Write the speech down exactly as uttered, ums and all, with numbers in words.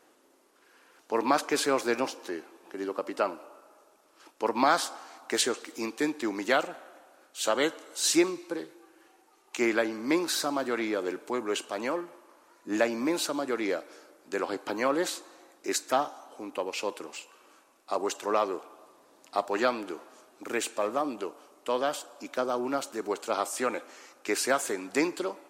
Por más que se os denoste, querido capitán, por más que se os intente humillar, sabed siempre que la inmensa mayoría del pueblo español, la inmensa mayoría de los españoles está junto a vosotros, a vuestro lado, apoyando, respaldando todas y cada una de vuestras acciones que se hacen dentro